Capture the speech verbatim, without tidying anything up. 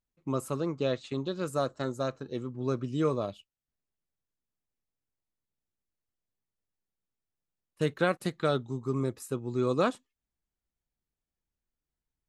Masalın gerçeğinde de zaten zaten evi bulabiliyorlar. Tekrar tekrar Google Maps'te buluyorlar.